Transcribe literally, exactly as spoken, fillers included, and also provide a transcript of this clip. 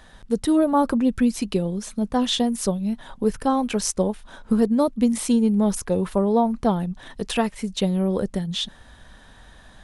The two remarkably pretty girls, Natasha and Sonia, with Count Rostov, who had not been seen in Moscow for a long time, attracted general attention.